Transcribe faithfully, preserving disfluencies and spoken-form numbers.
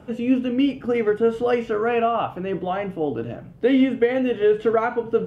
just used a meat cleaver to slice it right off, and they blindfolded him. They used bandages to wrap up the